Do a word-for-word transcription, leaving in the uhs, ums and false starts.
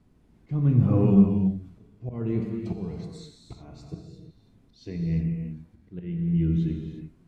Coming home, a party of tourists passed us, singing, playing music.